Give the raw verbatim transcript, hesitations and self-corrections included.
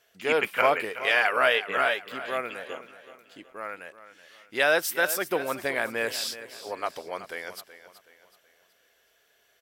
Good, fuck it. Yeah, right, yeah, right. Keep right. running it. Keep running it. Yeah, that's that's, yeah, that's like the that's one like thing I miss. miss. Well, not the one thing. That's